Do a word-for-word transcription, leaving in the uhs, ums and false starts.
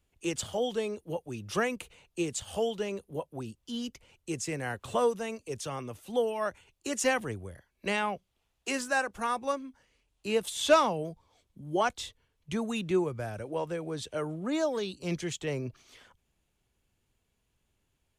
It's holding what we drink. It's holding what we eat. It's in our clothing. It's on the floor. It's everywhere. Now, is that a problem? If so, what do we do about it? Well, there was a really interesting